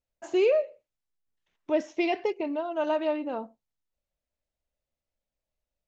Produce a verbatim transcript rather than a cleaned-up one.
¿Sí? Pues fíjate que no, no la había oído.